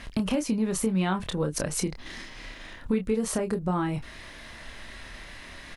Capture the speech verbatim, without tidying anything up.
In case you never see me afterwards, I said, we'd better say goodbye.